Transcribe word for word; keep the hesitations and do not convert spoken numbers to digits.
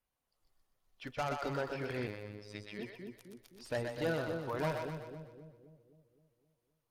Tu parles comme un curé, sais-tu? Ça est bien, voilà.